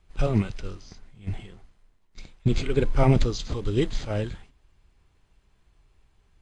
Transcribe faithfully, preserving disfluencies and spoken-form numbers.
parameters in here. And if you look at the parameters for the read file,